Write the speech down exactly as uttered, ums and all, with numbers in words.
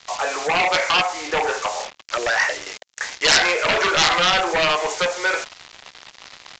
الواضحة في لون القمر. الله يحييك. يعني رجل أعمال ومستثمر